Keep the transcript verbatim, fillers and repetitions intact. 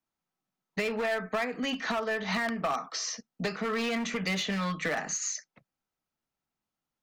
They wear brightly colored hanboks, the Korean traditional dress.